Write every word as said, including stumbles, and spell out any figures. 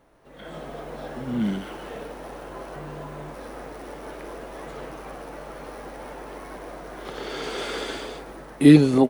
Hmm. إذ